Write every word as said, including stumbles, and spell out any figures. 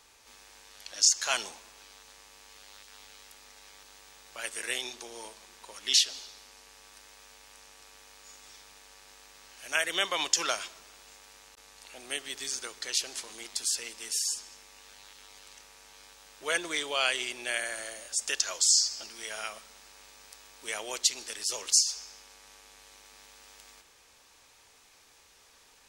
as Kanu by the Rainbow Coalition. And I remember Mutula, and maybe this is the occasion for me to say this. When we were in uh, State House and we are, we are watching the results,